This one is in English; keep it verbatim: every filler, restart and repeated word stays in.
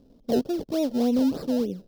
I think there's one in three.